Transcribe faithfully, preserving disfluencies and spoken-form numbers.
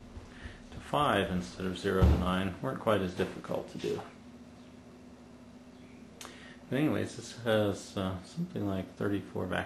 to five instead of zero to nine weren't quite as difficult to do. But anyways, this has uh, something like thirty-four vacuum